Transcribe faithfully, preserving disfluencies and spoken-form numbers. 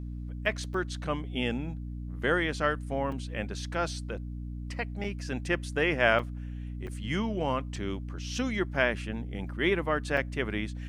experts come in various art forms and discuss the techniques and tips they have. If you want to pursue your passion in creative arts activities,